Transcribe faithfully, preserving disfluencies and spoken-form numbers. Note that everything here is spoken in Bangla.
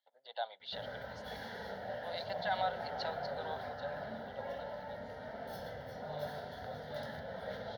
যেটা আমি বিশ্বাস করি। তো এই ক্ষেত্রে আমার ইচ্ছা হচ্ছে ধরো